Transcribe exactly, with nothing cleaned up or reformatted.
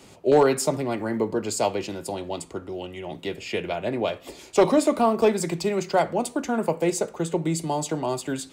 Or it's something like Rainbow Bridge of Salvation that's only once per duel and you don't give a shit about anyway. So Crystal Conclave is a continuous trap. Once per turn, if a face-up Crystal Beast monster monsters